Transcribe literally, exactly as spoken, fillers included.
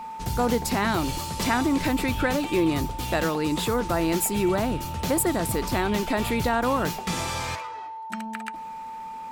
Go to Town, Town and Country Credit Union, federally insured by N C U A. Visit us at town and country dot org.